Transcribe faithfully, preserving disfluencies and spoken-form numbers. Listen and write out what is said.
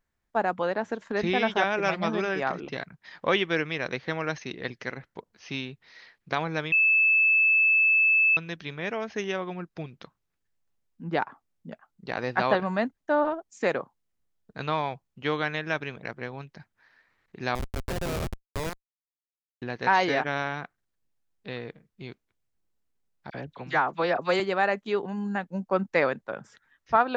para poder hacer frente a Sí, las ya la artimañas armadura del del diablo. cristiano. Oye, pero mira, dejémoslo así. El que respo- si damos la misma de primero, se lleva como el punto. Ya, ya. Ya, desde Hasta el ahora. momento, cero. No, yo gané la primera pregunta. La, la Ah, ya. tercera, eh, y- a ver cómo. Ya, voy a, voy a llevar aquí una- un conteo entonces. Pablo